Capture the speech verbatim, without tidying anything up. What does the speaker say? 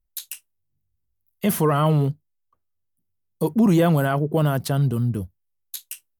Ịfụrụ anwụ. Okpuru ya nwere akwụkwọ na-acha ndụ ndụ.